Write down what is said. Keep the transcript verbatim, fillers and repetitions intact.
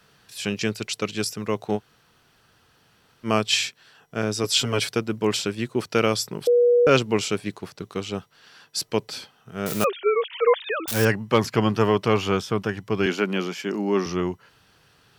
w tysiąc dziewięćset czterdziestym roku mać, e, zatrzymać wtedy bolszewików, teraz no, też bolszewików, tylko że spod... E, na... A jakby pan skomentował to, że są takie podejrzenia, że się ułożył